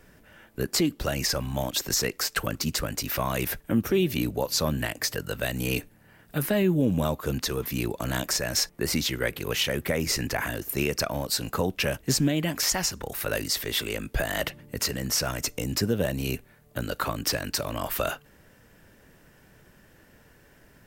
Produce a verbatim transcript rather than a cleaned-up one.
that took place on March the sixth, twenty twenty-five, and preview what's on next at the venue. A very warm welcome to A View on Access. This is your regular showcase into how theatre, arts and culture is made accessible for those visually impaired. It's an insight into the venue and the content on offer.